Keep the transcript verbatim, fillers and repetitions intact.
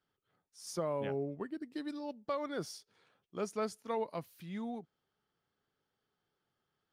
So yeah. we're going to give you a little bonus. Let's let's throw a few